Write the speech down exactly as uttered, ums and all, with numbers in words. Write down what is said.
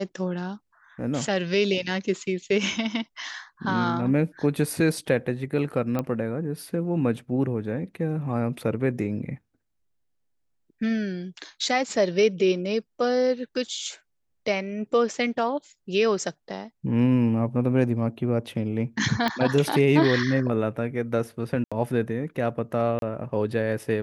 थोड़ा है ना। सर्वे लेना किसी से। हम्म, हाँ। हमें कुछ इससे स्ट्रेटेजिकल करना पड़ेगा जिससे वो मजबूर हो जाए कि हाँ हम सर्वे देंगे। हम्म। शायद सर्वे देने पर कुछ टेन परसेंट ऑफ ये हो सकता है। हम्म, आपने तो मेरे दिमाग की बात छीन ली। मैं जस्ट यही बोलने ही वाला था कि दस परसेंट ऑफ देते हैं, क्या पता हो जाए ऐसे